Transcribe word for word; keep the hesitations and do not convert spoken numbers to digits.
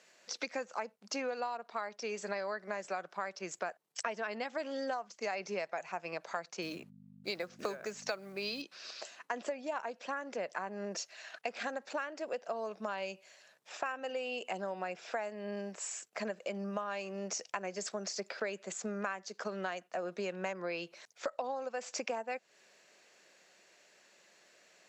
It's because I do a lot of parties and I organise a lot of parties, but I, I never loved the idea about having a party, you know, focused yeah. on me. And so, yeah, I planned it, and I kind of planned it with all of my family and all my friends kind of in mind. And I just wanted to create this magical night that would be a memory for all of us together.